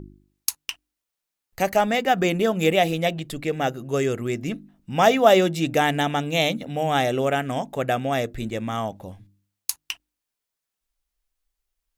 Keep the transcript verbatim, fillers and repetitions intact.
Kakamega bende ong'ere ahinya gi tuke mag goyo ruedhi, ma ywayo ji gana mang'eny moa e alworano koda moa e pinje maoko.